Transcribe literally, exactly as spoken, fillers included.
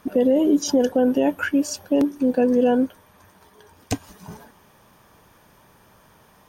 Mbere y'Ikinyarwanda ya Crispin Ngabirama.